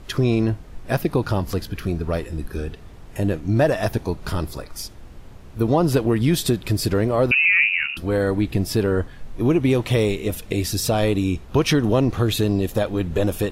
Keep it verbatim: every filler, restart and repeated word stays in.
between ethical conflicts between the right and the good, and meta-ethical conflicts. The ones that we're used to considering are the where we consider, would it be okay if a society butchered one person if that would benefit